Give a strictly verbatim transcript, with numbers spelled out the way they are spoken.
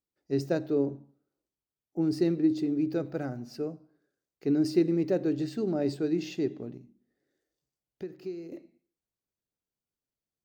È stato un semplice invito a pranzo che non si è limitato a Gesù ma ai suoi discepoli, perché